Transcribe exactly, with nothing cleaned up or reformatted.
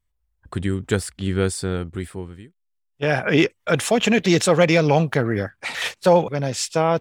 Could you just give us a brief overview? Yeah, I- unfortunately, it's already a long career. So when I start